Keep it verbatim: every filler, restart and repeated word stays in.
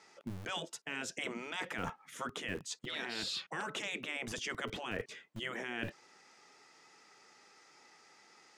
built as a mecca for kids. You yes. had arcade games that you could play. You had